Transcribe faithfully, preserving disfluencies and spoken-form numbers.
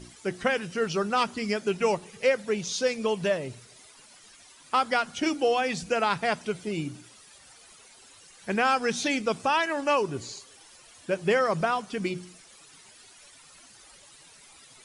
The creditors are knocking at the door every single day. I've got two boys that I have to feed. And now I received the final notice that they're about to be